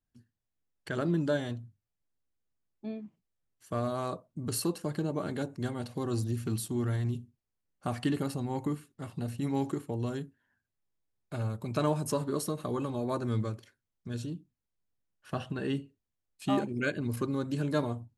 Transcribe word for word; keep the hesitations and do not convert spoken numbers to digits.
كلام من ده يعني. امم. فبالصدفة كده بقى جت جامعة حورس دي في الصورة يعني. هحكي لك مثلا موقف، احنا في موقف والله. آه كنت انا واحد صاحبي اصلا حولنا مع بعض من بدر. ماشي. فاحنا ايه، في اه. اوراق المفروض نوديها الجامعة.